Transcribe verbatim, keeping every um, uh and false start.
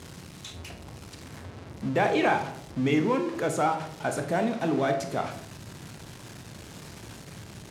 Da'ira mai ruwan ƙasa a tsakanin Alwatika